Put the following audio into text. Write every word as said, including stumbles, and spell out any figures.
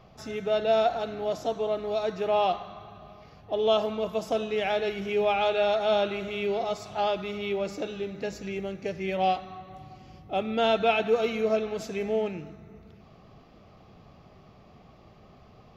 بلاء وصبرا وأجرا. اللهم فصل عليه وعلى آله وأصحابه وسلم تسليما كثيرا. أما بعد أيها المسلمون،